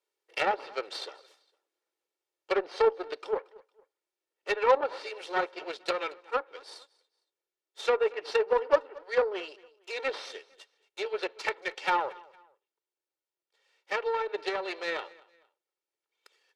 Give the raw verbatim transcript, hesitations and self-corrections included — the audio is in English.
as of himself, but insulted the court. And it almost seems like it was done on purpose, so they could say, well, he wasn't really innocent. It was a technicality. Headline, the Daily Mail.